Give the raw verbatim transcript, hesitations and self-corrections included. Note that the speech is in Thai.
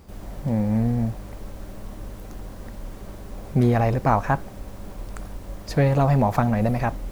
อืมมีอะไรหรือเปล่าครับช่วยเล่าให้หมอฟังหน่อยได้ไหมครับ